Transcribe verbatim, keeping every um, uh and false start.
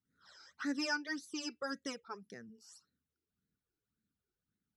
Heavy undersea birthday pumpkins.